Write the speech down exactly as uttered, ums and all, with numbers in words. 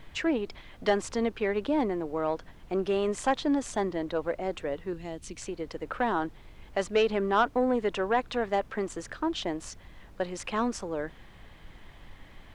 treat, Dunstan appeared again in the world and gained such an ascendant over Edred, who had succeeded to the crown, as made him not only the director of that prince's conscience, but his counselor.